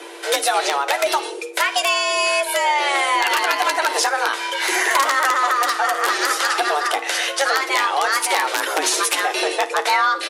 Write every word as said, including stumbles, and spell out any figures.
月曜日はベビーとさきです。待って待って待って待って喋るな。ちょっと待ってちょっと待って落ち着けよお前落ち着けよ。待てよ。